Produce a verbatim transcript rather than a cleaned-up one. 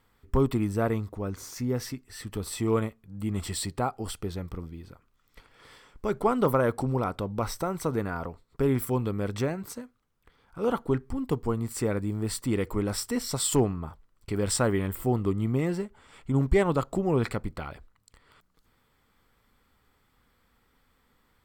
puoi utilizzare in qualsiasi situazione di necessità o spesa improvvisa. Poi quando avrai accumulato abbastanza denaro per il fondo emergenze, allora a quel punto puoi iniziare ad investire quella stessa somma che versavi nel fondo ogni mese in un piano d'accumulo del capitale.